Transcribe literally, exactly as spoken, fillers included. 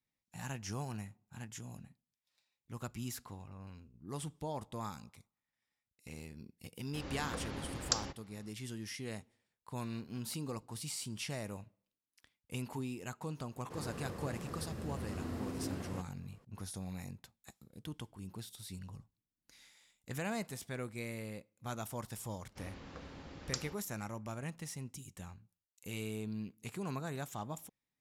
E ha ragione, ha ragione. Lo capisco, lo, lo supporto anche. E, e, e mi piace questo fatto che ha deciso di uscire con un singolo così sincero e in cui racconta un qualcosa che ha a cuore. Che cosa può avere a cuore San Giovanni in questo momento? È tutto qui, in questo singolo. E veramente spero che vada forte forte, perché questa è una roba veramente sentita e, e che uno magari la fa, va